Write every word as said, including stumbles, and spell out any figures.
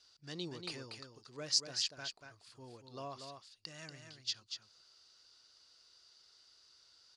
Many were killed, but the rest dashed backward and forward, laughing, daring each other.